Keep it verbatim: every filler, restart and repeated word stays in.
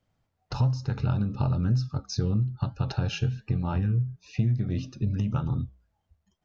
Trotz der kleinen Parlamentsfraktion hat Parteichef Gemayel viel Gewicht im Libanon.